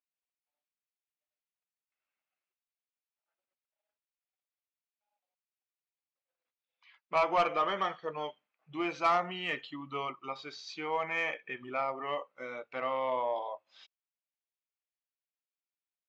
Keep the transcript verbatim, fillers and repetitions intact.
Ma guarda, a me mancano due esami e chiudo la sessione e mi lauro, eh, però